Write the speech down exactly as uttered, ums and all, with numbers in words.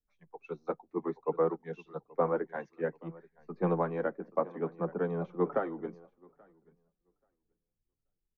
właśnie poprzez zakupy wojskowe, również zakupy amerykańskie, jak i stacjonowanie rakiet Patriot na terenie naszego kraju, więc